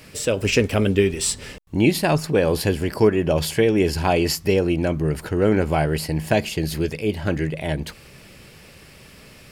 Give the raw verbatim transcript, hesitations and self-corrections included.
selfish and come and do this. New South Wales has recorded Australia's highest daily number of coronavirus infections with eight hundred twenty.